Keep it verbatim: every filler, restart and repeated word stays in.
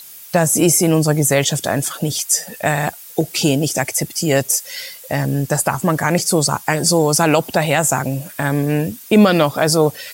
Das ist in unserer Gesellschaft einfach nicht äh, okay, nicht akzeptiert. Ähm, das darf man gar nicht so, so salopp daher sagen. Ähm, immer noch. Also